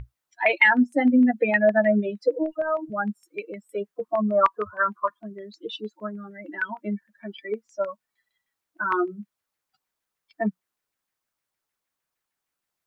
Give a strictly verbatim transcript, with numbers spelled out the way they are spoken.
I am sending the banner that I made to Ulgo once it is safe to send mail to her. Unfortunately, there's issues going on right now in her country, so um, I'm